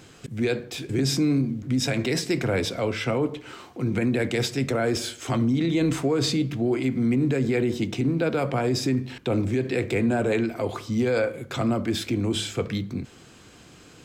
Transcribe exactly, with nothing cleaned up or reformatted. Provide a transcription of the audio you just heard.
wird wissen, wie sein Gästekreis ausschaut. Und wenn der Gästekreis Familien vorsieht, wo eben minderjährige Kinder dabei sind, dann wird er generell auch hier Cannabisgenuss verbieten.